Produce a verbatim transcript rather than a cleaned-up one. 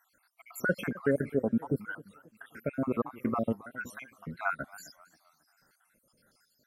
such a gradual movement founded only by the